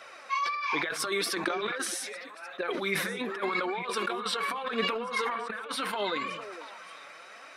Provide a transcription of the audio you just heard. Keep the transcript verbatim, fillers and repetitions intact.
We get so used to Galus that we think that when the walls of Galus are falling, the walls of our own house are falling.